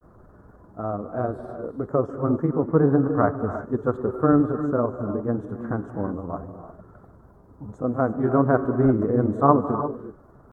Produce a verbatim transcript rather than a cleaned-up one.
Uh, as because when people put it into practice, it just affirms itself and begins to transform the life. Sometimes you don't have to be in solitude